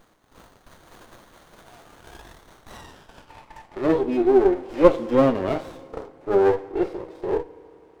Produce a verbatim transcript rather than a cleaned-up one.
For those of you who are just joining us for this episode,